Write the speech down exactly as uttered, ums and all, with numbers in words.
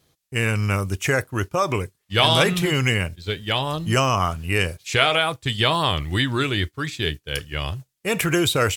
in uh, the Czech Republic. Jan, and they tune in. Is it Jan? Jan, yes. Shout out to Jan. We really appreciate that, Jan. Introduce our